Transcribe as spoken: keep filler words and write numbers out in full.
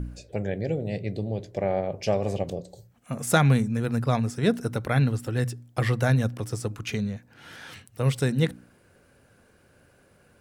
программирования и думают про Java-разработку. Самый, наверное, главный совет — это правильно выставлять ожидания от процесса обучения. Потому что некоторые